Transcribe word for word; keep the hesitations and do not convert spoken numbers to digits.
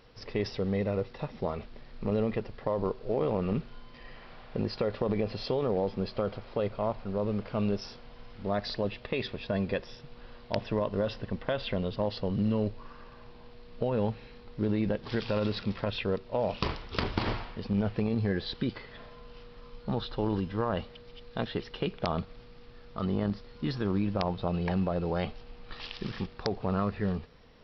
In this case, they're made out of Teflon. And when they don't get the proper oil in them, then they start to rub against the cylinder walls and they start to flake off and rub and become this black sludge paste, which then gets all throughout the rest of the compressor, and there's also no oil really that dripped out of this compressor at all. There's nothing in here to speak. Almost totally dry. Actually, it's caked on on the ends. These are the reed valves on the end, by the way. See if we can poke one out here and